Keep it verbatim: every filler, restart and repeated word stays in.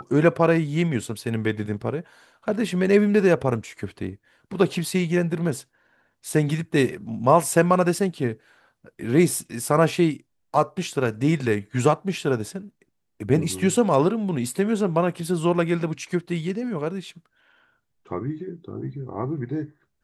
Öyle parayı yiyemiyorsam senin belirlediğin parayı. Kardeşim ben evimde de yaparım çiğ köfteyi. Bu da kimseyi ilgilendirmez. Sen gidip de mal sen bana desen ki reis sana şey altmış lira değil de yüz altmış lira desen e Hı ben hı. istiyorsam alırım bunu. İstemiyorsam bana kimse zorla geldi de bu çiğ köfteyi ye demiyor kardeşim. Tabii ki, tabii ki. Abi bir de